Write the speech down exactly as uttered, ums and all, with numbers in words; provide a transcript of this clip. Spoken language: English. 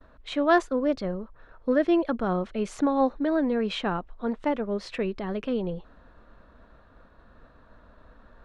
She was a widow, living above a small millinery shop on Federal Street, Allegheny.